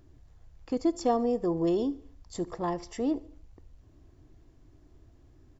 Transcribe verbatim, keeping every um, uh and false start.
Could you tell me the way to Clive Street?